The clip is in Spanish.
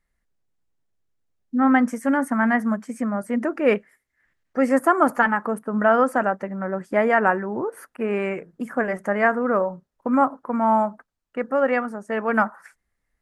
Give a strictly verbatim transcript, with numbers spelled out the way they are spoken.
No manches, una semana es muchísimo. Siento que pues ya estamos tan acostumbrados a la tecnología y a la luz que, híjole, estaría duro. ¿Cómo, cómo, qué podríamos hacer? Bueno,